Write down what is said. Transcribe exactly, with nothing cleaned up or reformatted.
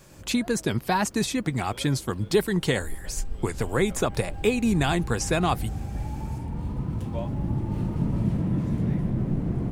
Cheapest and fastest shipping options from different carriers, with rates up to eighty-nine percent off.